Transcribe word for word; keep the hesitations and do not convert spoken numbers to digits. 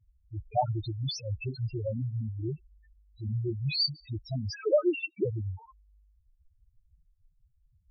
Le parc d'autobus a été entièrement renouvelé. Le nouveau bus se tient sur la récit avec moi.